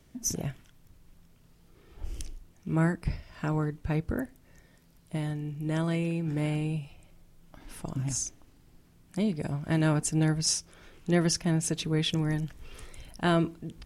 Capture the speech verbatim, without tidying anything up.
Yeah. Mark Howard Piper and Nellie Mae Foss. Yeah. There you go. I know it's a nervous, nervous kind of situation we're in. Um,